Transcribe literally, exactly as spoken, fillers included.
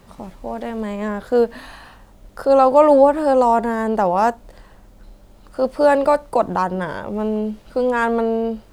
ขอโทษได้ไหมอ่ะคือคือเราก็รู้ว่าเธอรอนานแต่ว่าคือเพื่อนก็กดดันอ่ะมันคืองานมัน